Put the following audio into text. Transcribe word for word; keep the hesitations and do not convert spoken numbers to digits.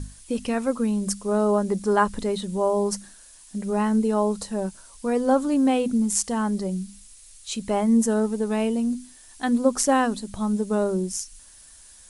Thick evergreens grow on the dilapidated walls, and round the altar where a lovely maiden is standing. She bends over the railing and looks out upon the rose.